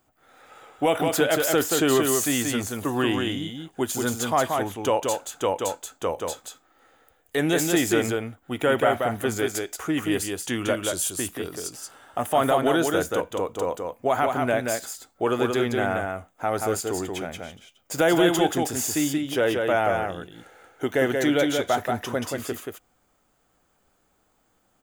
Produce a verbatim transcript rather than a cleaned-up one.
Welcome, Welcome to, episode to episode two of season, season three, three, which, which is, is entitled, entitled dot, dot, dot, dot, dot. In this, In this season, season, we go, we go back, back and visit, visit previous, previous Do Lecture, lecture speakers, speakers and find, and find out, out what is their dot, dot, dot, what happened, what happened next, next, what are they, what doing, doing now, now, how has how their story, story changed. changed. Today, Today we're talking to C J Barry, who gave, who gave a Do Lecture back in twenty fifteen.